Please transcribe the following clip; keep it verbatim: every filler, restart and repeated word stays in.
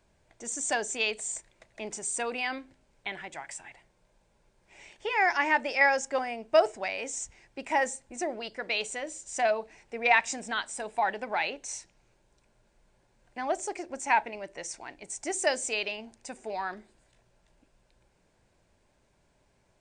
dissociates into sodium and hydroxide. Here I have the arrows going both ways because these are weaker bases, so the reaction's not so far to the right. Now let's look at what's happening with this one. It's dissociating to form